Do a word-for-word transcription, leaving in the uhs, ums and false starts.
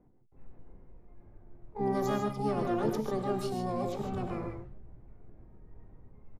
Меня зовут Ева, давайте пройдем сегодня вечером на бал.